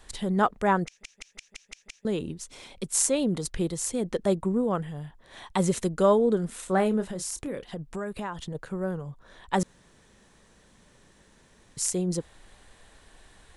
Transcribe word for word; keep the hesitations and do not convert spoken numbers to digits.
her nut brown leaves, it seemed, as Peter said, that they grew on her, as if the gold and flame of her spirit had broke out in a coronal, as seems a